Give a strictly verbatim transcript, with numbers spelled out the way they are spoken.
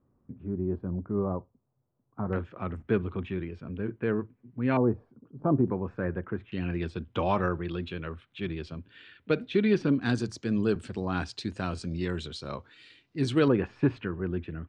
Judaism grew up out of out of biblical Judaism. There, there, we always, some people will say that Christianity is a daughter religion of Judaism, but Judaism, as it's been lived for the last two thousand years or so, is really a sister religion of